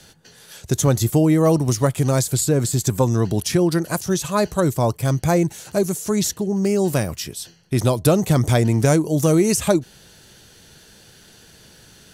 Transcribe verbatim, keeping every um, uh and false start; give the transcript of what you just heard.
The twenty-four-year-old was recognised for services to vulnerable children after his high-profile campaign over free school meal vouchers. He's not done campaigning though, although he is hopeful